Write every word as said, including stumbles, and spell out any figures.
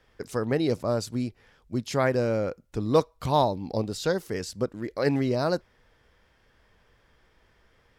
For many of us, we we try to, to look calm on the surface, but re- in reality,